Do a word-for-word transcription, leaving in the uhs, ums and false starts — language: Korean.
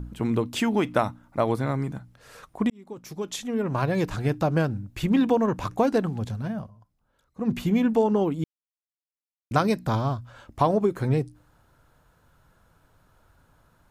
좀 더 키우고 있다라고 생각합니다. 그리고 주거 침해를 만약에 당했다면 비밀번호를 바꿔야 되는 거잖아요. 그럼 비밀번호 당했다. 방호복이 굉장히